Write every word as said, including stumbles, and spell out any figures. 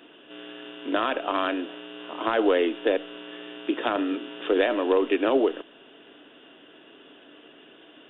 not on highways that become, for them, a road to nowhere.